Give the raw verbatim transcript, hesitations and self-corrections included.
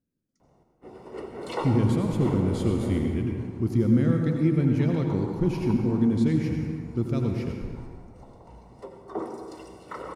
He has also been associated with the American Evangelical Christian organization, the Fellowship.